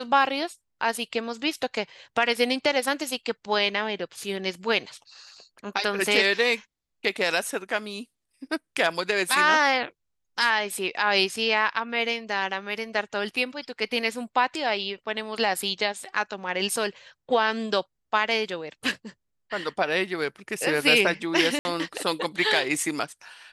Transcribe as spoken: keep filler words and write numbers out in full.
barrios, así que hemos visto que parecen interesantes y que pueden haber opciones buenas. Ay, pero Entonces, chévere que quedara cerca a mí. Quedamos de vecinas. ay, ay, sí, ahí sí a, a merendar, a merendar todo el tiempo. Y tú que tienes un patio, ahí ponemos las sillas a tomar el sol cuando pare de llover. Cuando pare de llover, porque si verdad estas Sí. lluvias son, son complicadísimas.